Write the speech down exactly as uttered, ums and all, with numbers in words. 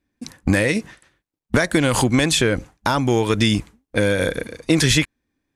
Nee, wij kunnen een groep mensen aanboren die uh, intrinsiek